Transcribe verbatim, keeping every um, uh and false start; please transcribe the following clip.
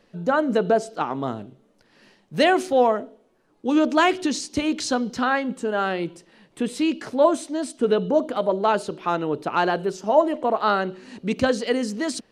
done the best a'mal. Therefore, we would like to take some time tonight to seek closeness to the book of Allah subhanahu wa ta'ala, this holy Quran, because it is this